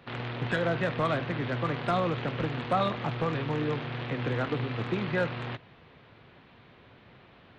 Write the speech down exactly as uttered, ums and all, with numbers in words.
Muchas gracias a toda la gente que se ha conectado, a los que han preguntado, a todos les hemos ido entregando sus noticias.